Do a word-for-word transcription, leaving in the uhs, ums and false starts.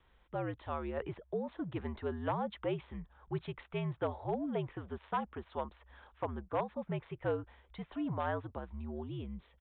Barataria is also given to a large basin which extends the whole length of the cypress swamps from the Gulf of Mexico to three miles above New Orleans.